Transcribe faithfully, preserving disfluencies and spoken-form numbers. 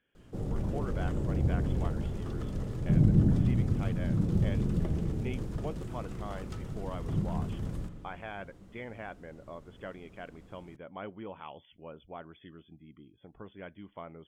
for quarterback, running backs, wide receivers, and receiving tight ends. And Nate, once upon a time before I was washed, I had Dan Hadman of the Scouting Academy tell me that my wheelhouse was wide receivers and D Bs. And personally, I do find those